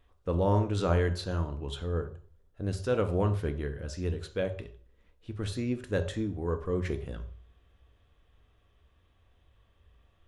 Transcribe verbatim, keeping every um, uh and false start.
The long-desired sound was heard, and instead of one figure, as he had expected, he perceived that two were approaching him.